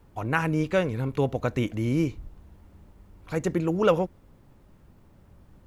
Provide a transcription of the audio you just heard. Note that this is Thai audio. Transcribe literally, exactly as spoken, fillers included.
อ๋อหน้านี้ก็อย่างทำตัวปกติดีใครจะไปรู้เราเขา